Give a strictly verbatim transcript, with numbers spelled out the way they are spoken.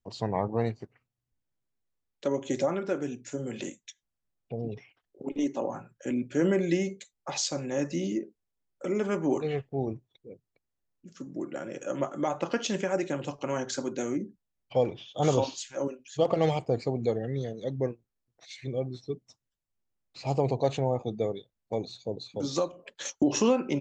اصلا عجباني الفكره. طب اوكي، تعال نبدا بالبريمير ليج. جميل. وليه؟ طبعا البريمير ليج احسن نادي ليفربول. ليفربول. ليفربول يعني ما, ما اعتقدش ان في حد كان متوقع ان هو يكسبوا الدوري خالص، انا بس خالص من اول الموسم. اتوقع انهم حتى يكسبوا الدوري، يعني يعني اكبر مكتشفين ارض سلوت. بس حتى ما توقعتش ان هو ياخد الدوري يعني. خالص خالص خالص. بالظبط. وخصوصا ان